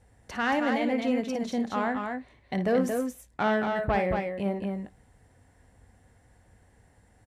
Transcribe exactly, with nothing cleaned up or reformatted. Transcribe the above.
Time, Time and energy and, energy and attention, attention are, are, and those, and those are, are required, required in, in